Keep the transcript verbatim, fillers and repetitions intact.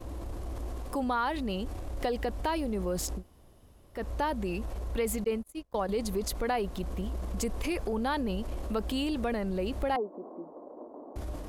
ਕੁਮਾਰ ਨੇ ਕਲਕੱਤਾ ਯੂਨੀਵਰਸਿਟੀ, ਕੱਲਕੱਤਾ ਦੇ presidency college ਵਿੱਚ ਪੜ੍ਹਾਈ ਕੀਤੀ, ਜਿੱਥੇ ਉਨ੍ਹਾਂ ਨੇ ਵਕੀਲ ਬਣਨ ਲਈ ਪੜ੍ਹਾਈ ਕੀਤੀ।